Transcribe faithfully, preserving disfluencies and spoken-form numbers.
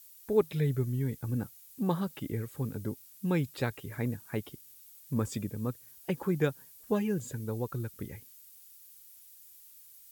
ꯄꯣꯠ ꯂꯩꯕ ꯃꯤꯑꯣꯏ ꯑꯃꯅ ꯃꯍꯥꯛꯀꯤ ꯏꯌꯔꯐꯣꯟ ꯑꯗꯨ ꯃꯩ ꯆꯥꯛꯈꯤ ꯍꯥꯏꯅ ꯍꯥꯏꯈꯤ꯫ ꯃꯁꯤꯒꯤꯗꯃꯛ ꯑꯩꯈꯣꯏꯗ ꯋꯥꯌꯦꯜꯁꯪꯗ ꯋꯥꯀꯠꯂꯛꯄ ꯌꯥꯏ꯫